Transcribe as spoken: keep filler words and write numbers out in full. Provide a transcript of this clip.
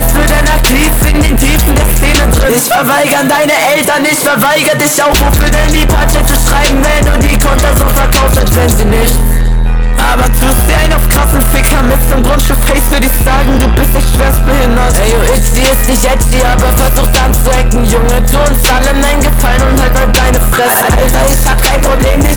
wird einer tief in den Tiefen der Szene drin. Ich verweigern deine Eltern, ich verweigere dich auch, wofür denn die Patsche zu schreiben, wenn du die Konter so verkaufst, als wenn sie nicht. Aber tust dir einen auf krassen Ficker mit zum Grundstück-Face, würde ich sagen, du bist echt schwerstbehindert. Ey, yo, Itzy ist nicht edgy, aber versucht anzuecken, Junge, tu uns allen einen Gefallen und halt mal deine Fresse. Alter, ich hab kein Problem, dich